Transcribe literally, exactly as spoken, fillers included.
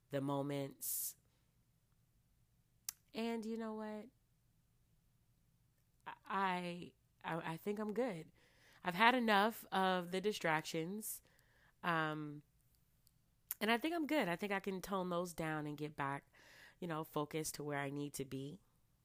the moments. And you know what? I, I, I think I'm good. I've had enough of the distractions. Um, and I think I'm good. I think I can tone those down and get back, you know, focused to where I need to be.